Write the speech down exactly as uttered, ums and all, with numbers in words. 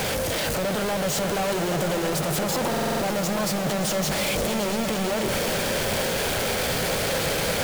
Por otro lado, sopla el viento del oeste flojo con ramos más intensos en el interior